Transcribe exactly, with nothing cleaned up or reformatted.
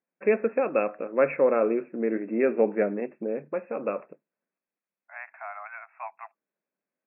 A criança se adapta. Vai chorar ali os primeiros dias, obviamente, né? Mas se adapta. É, cara, olha só, pra